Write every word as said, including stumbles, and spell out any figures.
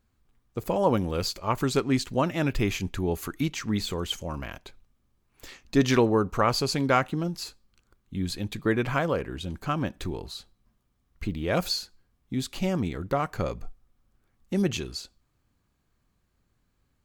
The following list offers at least one annotation tool for each resource format. Digital word processing documents use integrated highlighters and comment tools. P D Fs use Cami or DocHub. Images